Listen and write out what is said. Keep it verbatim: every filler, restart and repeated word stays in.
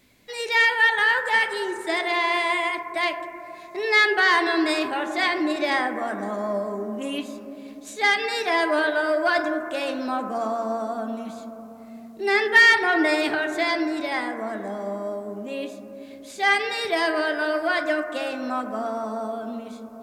Mire való, szerettek, nem bánom néha semmire való is, semmire való vagyok én magam is. Nem bánom néha semmire való is, semmire való vagyok én magam is.